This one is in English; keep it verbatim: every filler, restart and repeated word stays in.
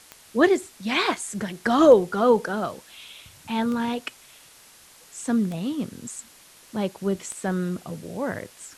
what is, yes, like, go, go, go. And like some names, like with some awards.